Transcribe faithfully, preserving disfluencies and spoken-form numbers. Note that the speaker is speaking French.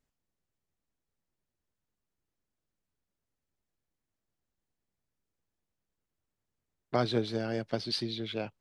Bah, je gère, il n'y a pas de souci, je gère.